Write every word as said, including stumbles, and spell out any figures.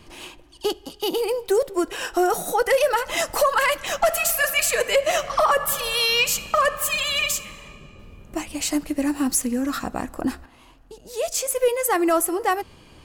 این, این دود بود. خدای من، کمک! آتیش سوزی شده! آتیش! آتیش! برگشتم که برم همسایه‌ها رو خبر کنم. یه چیزی بین زمین و آسمون دم